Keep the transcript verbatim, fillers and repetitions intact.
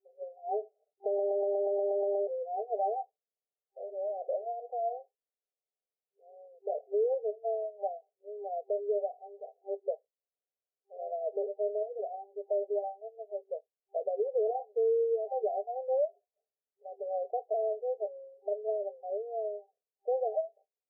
Tôi nói như vậy á, tôi nghĩ là để ăn thôi. Đợt bữa cũng ngon mà, nhưng mà tôi vô là ăn chậm hơi cực. Là tôi có nói là ăn cho tôi đi ăn nó hơi cực. Tại bởi vì đó, tôi có vợ nấu nướng. Mà từ hồi cách cái mình đâm ra mình phải cố gắng